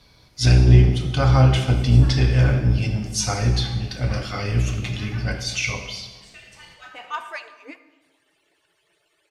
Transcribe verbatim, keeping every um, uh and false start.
Seinen Lebensunterhalt verdiente er in jener Zeit mit einer Reihe von Gelegenheitsjobs.